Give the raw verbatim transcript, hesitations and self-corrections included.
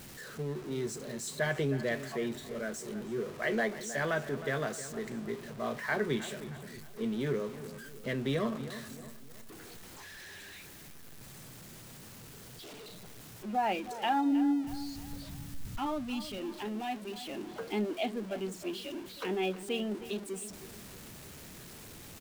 who is uh, starting that phase for us in Europe. I like Sala to tell us a little bit about her vision in Europe and beyond. Right. Um, our vision and my vision and everybody's vision, and I think it is